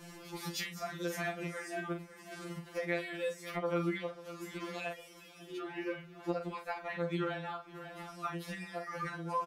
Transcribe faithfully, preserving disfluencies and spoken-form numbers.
Right now,